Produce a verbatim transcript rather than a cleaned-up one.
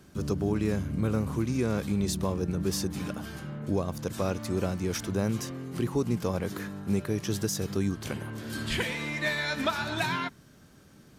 Tobolje, Melancholija in izpovedna besedila. V afterpartiju Radio Študent, prihodnji torek, nekaj čez deseto jutranja.